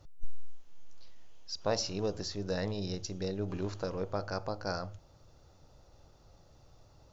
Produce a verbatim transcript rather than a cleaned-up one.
спасибо ты свидания я тебя люблю второй пока пока